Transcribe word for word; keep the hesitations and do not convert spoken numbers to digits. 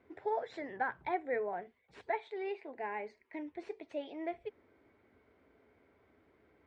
important that everyone, especially little guys, can participate in the future.